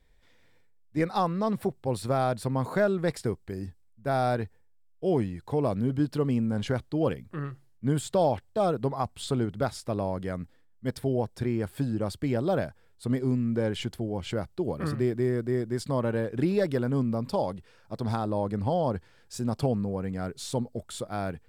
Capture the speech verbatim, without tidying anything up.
Det är en annan fotbollsvärld som man själv växte upp i, där oj, kolla, nu byter de in en tjugoett-åring. Mm. Nu startar de absolut bästa lagen med två, tre, fyra spelare som är under tjugotvå tjugoett år. Mm. Alltså det, det, det, det är snarare regel än undantag att de här lagen har sina tonåringar som också är